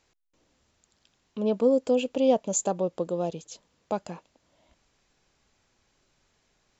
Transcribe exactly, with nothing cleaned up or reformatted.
Мне было тоже приятно с тобой поговорить. Пока.